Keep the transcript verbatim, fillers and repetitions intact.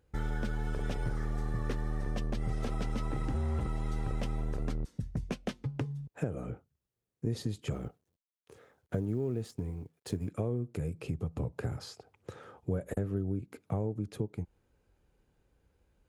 Hello, this is Joe, and you're listening to the O Gatekeeper podcast, where every week I'll be talking